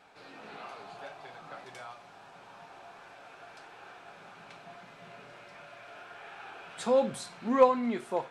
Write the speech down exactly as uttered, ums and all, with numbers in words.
Stepped in and cut it out. Tubbs, run, you fuck.